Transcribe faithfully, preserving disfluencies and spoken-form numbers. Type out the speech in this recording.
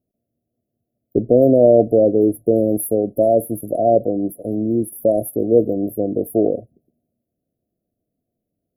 The Bernal Brothers Band sold thousands of albums and used faster rhythms than before.